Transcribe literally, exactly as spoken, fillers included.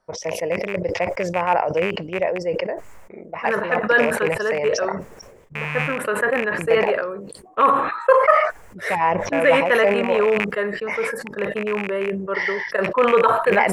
المسلسلات اللي بتركز بقى على قضية كبيرة قوي زي كده بحس انا انها بحب بقى بتضغطني المسلسلات نفسيا دي قوي، بصراحة. بحب المسلسلات النفسيه دي بجد قوي. اه مش عارفة زي بحس ثلاثين انه يوم، كان في مسلسل اسمه ثلاثين يوم باين برضو، كان كله ضغط لا ده